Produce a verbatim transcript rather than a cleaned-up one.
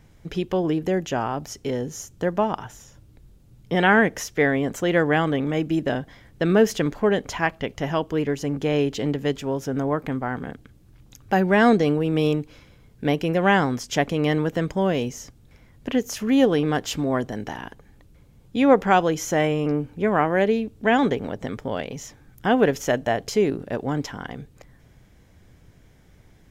people leave their jobs is their boss. In our experience, leader rounding may be the, the most important tactic to help leaders engage individuals in the work environment. By rounding, we mean making the rounds, checking in with employees. But it's really much more than that. You are probably saying you're already rounding with employees. I would have said that too at one time.